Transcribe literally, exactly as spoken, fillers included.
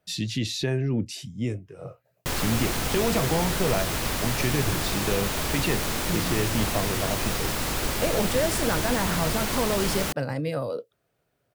实际深入体验的景点。所以我想观光客来，我们绝对很值得推荐那些地方让大家去走。哎，我觉得市长刚才好像透露一些本来没有